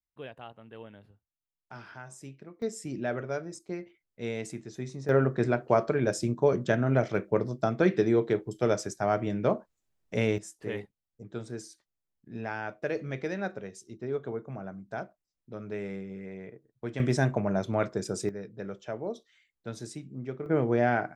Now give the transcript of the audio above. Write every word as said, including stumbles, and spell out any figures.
Está bastante bueno eso. Ajá, sí, creo que sí. La verdad es que, eh, si te soy sincero, lo que es la cuatro y la cinco ya no las recuerdo tanto y te digo que justo las estaba viendo. Sí. Este, entonces, la tres, me quedé en la tres y te digo que voy como a la mitad, donde pues ya empiezan como las muertes así de, de los chavos. Entonces sí, yo creo que me voy a,